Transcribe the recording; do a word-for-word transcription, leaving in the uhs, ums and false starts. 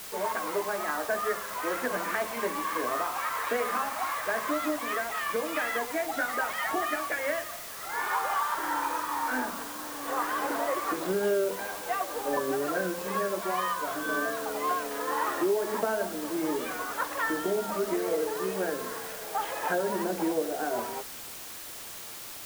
我想的都快哑了，但是我是很开心的一次，好吧？所以好，来说出你的勇敢的、坚强的获奖感言。其实，呃，我能有今天的光环呢，有我一半的努力，有公司给我的机会，还有你们给我的爱。